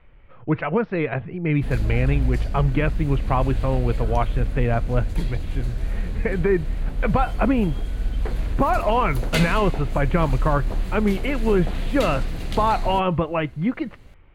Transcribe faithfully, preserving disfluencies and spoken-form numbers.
which I want to say, I think maybe he said Manning, which I'm guessing was probably someone with the Washington State Athletic Commission. And then, but, I mean, spot on analysis by John McCarthy. I mean, it was just spot on, but like, you could